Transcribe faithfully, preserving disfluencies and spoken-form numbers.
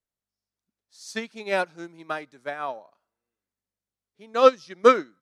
seeking out whom he may devour. He knows your mood.